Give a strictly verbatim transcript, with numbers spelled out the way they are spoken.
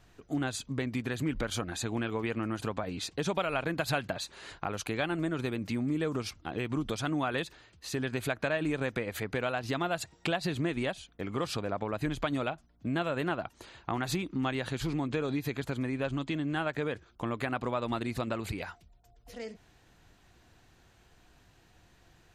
Unas veintitrés mil personas, según el gobierno en nuestro país. Eso para las rentas altas. A los que ganan menos de veintiún mil euros eh, brutos anuales se les deflactará el I R P F, pero a las llamadas clases medias, el grosso de la población española, nada de nada. Aún así, María Jesús Montero dice que estas medidas no tienen nada que ver con lo que han aprobado Madrid o Andalucía.